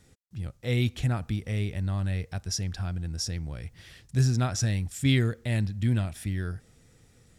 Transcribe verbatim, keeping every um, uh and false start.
you know, A cannot be A and non-A at the same time and in the same way. This is not saying fear and do not fear